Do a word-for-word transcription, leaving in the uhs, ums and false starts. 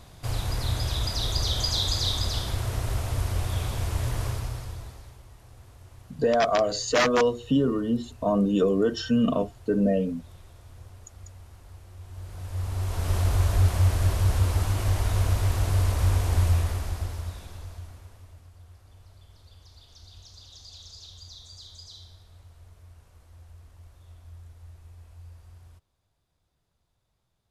There are several theories on the origin of the name.